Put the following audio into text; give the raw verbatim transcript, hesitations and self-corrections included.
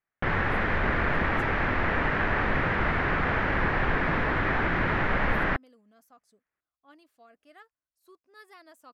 सामेल हुन सक्छु अनि फर्केर सुत्न जान सक्छु।